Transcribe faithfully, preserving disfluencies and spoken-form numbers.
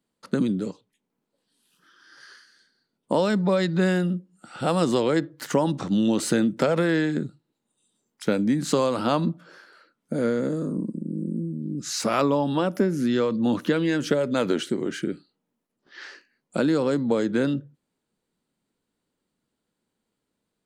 نمینداخت. آقای بایدن هم از آقای ترامپ مسن‌تر چندین سال، هم سلامت زیاد محکمی هم شاید نداشته باشه، ولی آقای بایدن